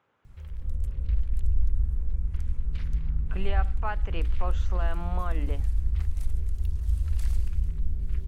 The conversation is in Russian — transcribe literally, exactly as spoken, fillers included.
Клеопатре, пошлая Молли.